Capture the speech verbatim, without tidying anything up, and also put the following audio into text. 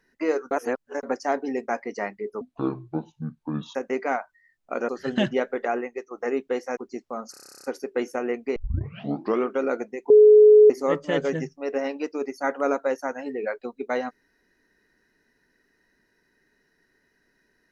और बचा भी लेगा के जाएंगे तो पैसा देगा, और सोशल मीडिया पे डालेंगे तो उधर ही पैसा, कुछ स्पॉन्सर से पैसा लेंगे। होटल होटल अगर देखो रिसोर्ट अच्छा, में अगर अच्छा। जिसमें रहेंगे तो रिसोर्ट वाला पैसा नहीं लेगा, क्योंकि भाई हम